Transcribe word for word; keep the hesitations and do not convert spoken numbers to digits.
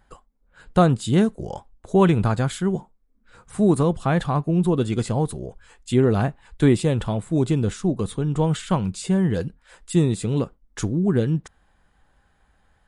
但结果颇令大家失望。负责排查工作的几个小组即日来对现场附近的数个村庄上千人进行了逐人